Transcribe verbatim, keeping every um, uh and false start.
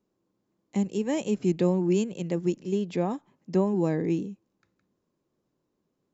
And even if you don't win in the weekly draw, don't worry.